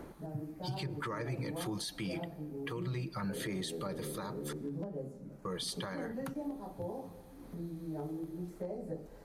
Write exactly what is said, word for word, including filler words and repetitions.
He kept driving at full speed, totally unfazed by the flap first tire.